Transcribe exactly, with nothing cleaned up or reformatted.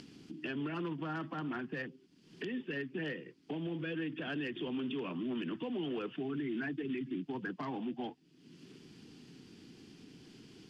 Emrano Papa, I said, it's a woman very Chinese woman, you are woman, come on, we're for the United Nations for the power.